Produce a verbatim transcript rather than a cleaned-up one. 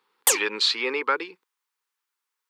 You didn't see anybody?